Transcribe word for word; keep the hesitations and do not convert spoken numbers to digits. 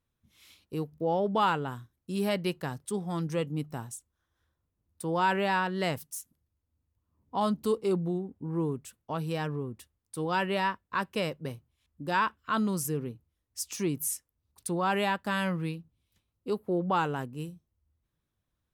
ịkwọ ụgbọala ihe dịka two hundred meters tụgharịa left onto Egbu Road Ohia Road tụgharịa aka ekpe gaa Anuziri Street tụgharịa aka nri ịkwọ ụgbọala gị